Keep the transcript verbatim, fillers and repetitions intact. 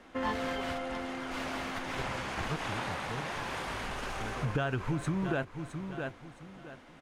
در حضورت